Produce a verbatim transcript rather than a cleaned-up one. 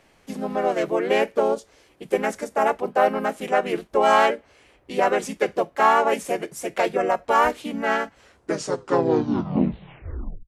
X número de boletos y tenías que estar apuntado en una fila virtual y a ver si te tocaba y se, se cayó la página. Te sacaba de luz.